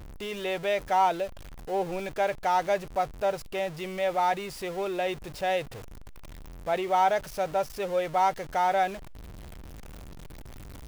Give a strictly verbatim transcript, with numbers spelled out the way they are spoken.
छुट्टी लेबय काल ओ हुनकर कागज पत्तरकेँ जिम्मेवारी सेहो लैत छथि। परिवारक सदस्य होयबाक कारण